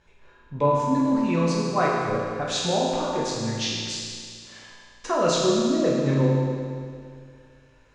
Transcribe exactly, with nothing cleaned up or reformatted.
Both Nimbleheels and Whitefoot have small pockets in their cheeks. Tell us where you live, Nimble.